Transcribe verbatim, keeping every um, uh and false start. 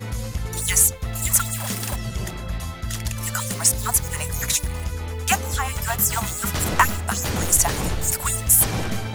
Yes, it's on you. You got the responsibility, actually. Get the higher goods you'll have to act about the police.